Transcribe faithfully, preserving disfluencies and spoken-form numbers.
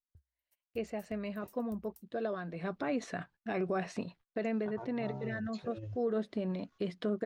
que se asemeja como un poquito a la bandeja paisa, algo así. Pero en vez de tener Ah, granos chévere. oscuros, tiene estos